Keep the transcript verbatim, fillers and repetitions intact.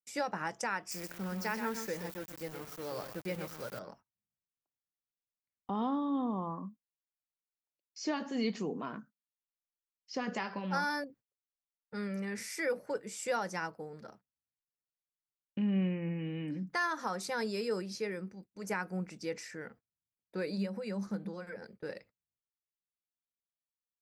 需要把它榨汁，可能加上水它就直接能喝了，就变成喝的了。哦，需要自己煮吗？需要加工吗？嗯嗯，是会需要加工的。嗯，但好像也有一些人不不加工直接吃，对，也会有很多人对。